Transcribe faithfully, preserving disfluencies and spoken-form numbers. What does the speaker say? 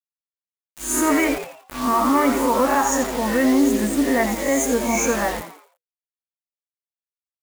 Sauvé! Maintenant il faut repartir pour Venise de toute la vitesse de ton cheval.